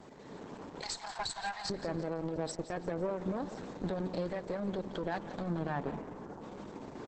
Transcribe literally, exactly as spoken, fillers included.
És professora visitant de la Universitat de Bournemouth, d'on ella té un doctorat honorari.